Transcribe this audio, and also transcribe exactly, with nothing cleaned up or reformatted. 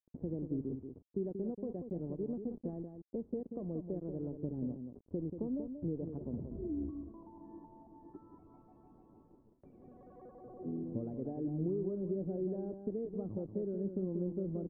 del virus. Y lo que no puede hacer el gobierno central es ser como el perro de los veranos, que ni come ni deja comer. Hola, ¿qué tal? Muy buenos días, Ávila. tres bajo cero en estos momentos marca